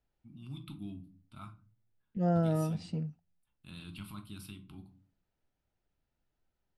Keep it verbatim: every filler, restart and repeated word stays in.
muito gol, tá? Porque Ah, assim, sim. é, eu tinha falado que ia sair pouco.